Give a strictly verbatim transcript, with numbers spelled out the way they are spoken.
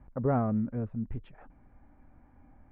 A brown earthen pitcher.